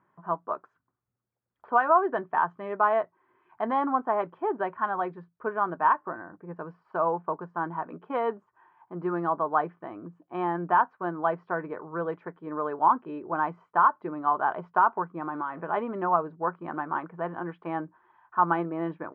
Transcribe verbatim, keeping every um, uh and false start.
of health books. So I've always been fascinated by it. And then once I had kids, I kind of like just put it on the back burner because I was so focused on having kids and doing all the life things. And that's when life started to get really tricky and really wonky. When I stopped doing all that, I stopped working on my mind, but I didn't even know I was working on my mind because I didn't understand how mind management